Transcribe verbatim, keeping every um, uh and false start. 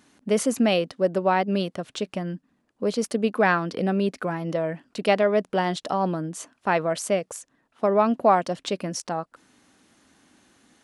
This is made with the white meat of chicken, which is to be ground in a meat grinder, together with blanched almonds, five or six, for one quart of chicken stock.